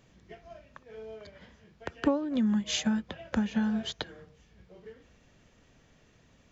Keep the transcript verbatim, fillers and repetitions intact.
пополни мой счет пожалуйста